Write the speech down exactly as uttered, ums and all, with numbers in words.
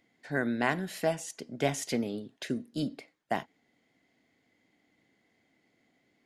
her manifest destiny to eat that